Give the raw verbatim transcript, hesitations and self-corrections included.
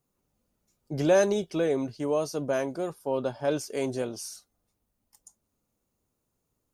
Gillani claimed he was a banker for the Hells Angels.